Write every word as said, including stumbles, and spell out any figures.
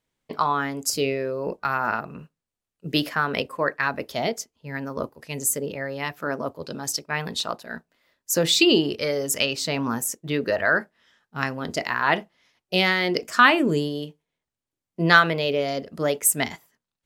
on to um, become a court advocate here in the local Kansas City area for a local domestic violence shelter. So she is a shameless do-gooder, I want to add. And Kylie nominated Blake Smith.